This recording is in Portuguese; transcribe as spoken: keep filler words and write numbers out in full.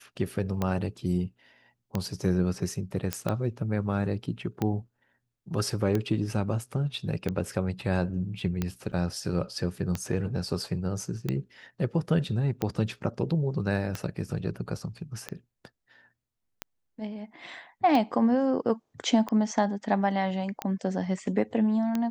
que foi numa área que com certeza você se interessava e também é uma área que, tipo, você vai utilizar bastante, né? Que é basicamente administrar seu, seu financeiro, né? Suas finanças e é importante, né? É importante para todo mundo, né? Essa questão de educação financeira. É, é como eu, eu tinha começado a trabalhar já em contas a receber, para mim era um